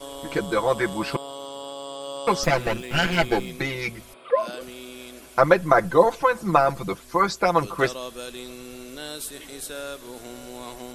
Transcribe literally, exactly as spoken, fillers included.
quête de rendez-vous. Someone I have a big. I met my girlfriend's mom for the first time on Christmas.